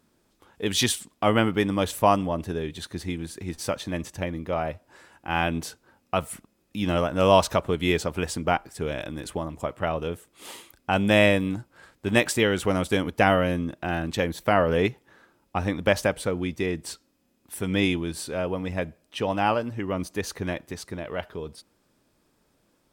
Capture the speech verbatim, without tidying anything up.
It was just, I remember being the most fun one to do, just because he was he's such an entertaining guy. And I've, you know, like in the last couple of years, I've listened back to it, and it's one I'm quite proud of. And then the next year is when I was doing it with Darren and James Farrelly. I think the best episode we did for me was uh, when we had John Allen, who runs Disconnect, Disconnect Records.